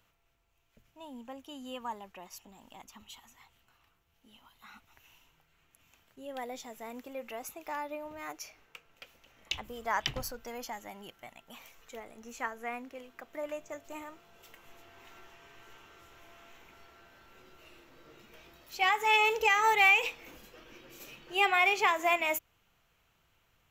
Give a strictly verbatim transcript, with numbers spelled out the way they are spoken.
नहीं बल्कि ये वाला ड्रेस बनाएंगे आज हम शाहज़ैन, ये वाला। हाँ ये वाला शाहज़ैन के लिए ड्रेस निकाल रही हूँ मैं आज। अभी रात को सोते हुए शाहज़ैन ये पहनेंगे। चलें जी शाहज़ैन के लिए कपड़े ले चलते हैं हम। शाहज़ैन क्या हो रहा है? ये हमारे शाहज़ैन ऐसे